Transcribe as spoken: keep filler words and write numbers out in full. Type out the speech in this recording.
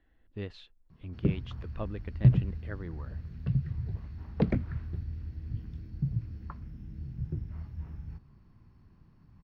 This engaged the public attention everywhere.